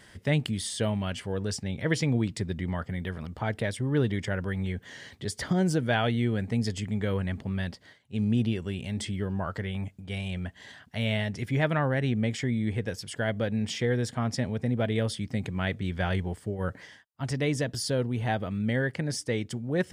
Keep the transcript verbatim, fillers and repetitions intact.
Thank you so much for listening every single week to the Do Marketing Differently podcast. We really do try to bring you just tons of value and things that you can go and implement immediately into your marketing game. And if you haven't already, make sure you hit that subscribe button, share this content with anybody else you think it might be valuable for. On today's episode, we have American Estates with